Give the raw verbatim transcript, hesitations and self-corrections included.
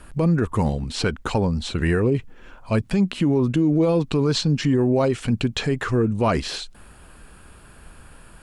"Bundercombe," said Cullen severely, "I think you will do well to listen to your wife and to take her advice.